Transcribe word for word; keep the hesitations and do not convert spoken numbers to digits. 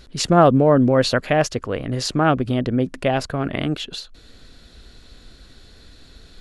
He smiled more and more sarcastically, and his smile began to make the Gascon anxious.